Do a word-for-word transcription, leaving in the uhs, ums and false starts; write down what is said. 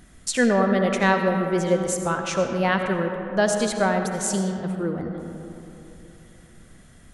Mister Norman, a traveler who visited the spot shortly afterward, thus describes the scene of ruin.